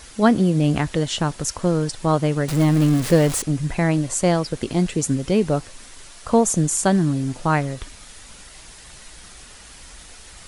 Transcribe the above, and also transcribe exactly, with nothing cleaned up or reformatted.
One evening after the shop was closed, while they were examining the goods and comparing the sales with the entries in the daybook, Coulson suddenly inquired,